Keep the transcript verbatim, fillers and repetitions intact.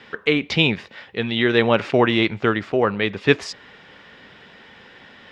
eighteenth in the year they went forty-eight and thirty-four and made the fifth.